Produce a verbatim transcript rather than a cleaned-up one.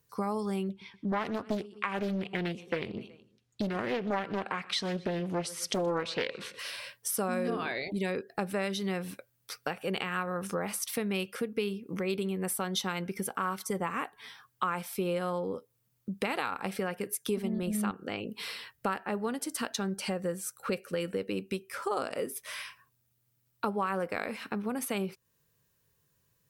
scrolling might not be adding anything. You know, it might not actually be restorative. So, no. you know, a version of like an hour of rest for me could be reading in the sunshine, because after that I feel better. I feel like it's given mm-hmm. me something. But I wanted to touch on tethers quickly, Libby, because a while ago, I want to say